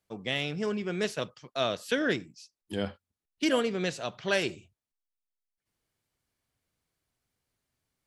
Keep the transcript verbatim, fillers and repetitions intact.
a game. He don't even miss a, a series. Yeah. He don't even miss a play.